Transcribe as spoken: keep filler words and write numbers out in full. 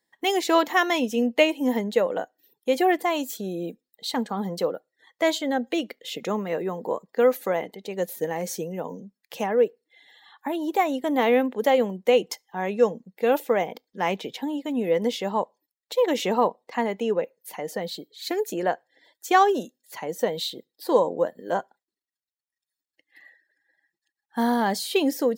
那个时候他们已经 dating 很久了，也就是在一起上床很久了，但是呢 Big 始终没有用过 girlfriend 这个词来形容 Carrie。 而一旦一个男人不再用 date 而用 girlfriend 来指称一个女人的时候，这个时候他的地位才算是升级了，交易才算是坐稳了。啊，迅速